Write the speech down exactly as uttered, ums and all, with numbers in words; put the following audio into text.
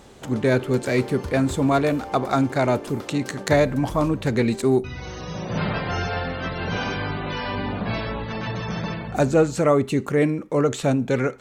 ጉዳያት ወፃ ኢትዮጵያን ሶማሊያን ኣብ አንካራ ቱርኪ ከካየድ መኻኑ ተገሊጹ አዛዝ ሰራዊት ዩክሬን ኦሌክሳንደር